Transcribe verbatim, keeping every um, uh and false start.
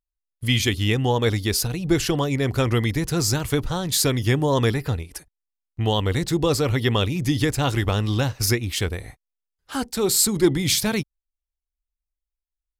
ویژگی معامله سریع به شما این امکان رو میده تا ظرف پنج ثانیه معامله کنید. معامله تو بازارهای مالی دیگه تقریباً لحظه‌ای شده. حتی سود بیشتری